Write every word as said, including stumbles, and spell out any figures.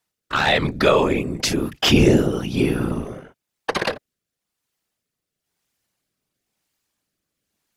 I'm going to kill you.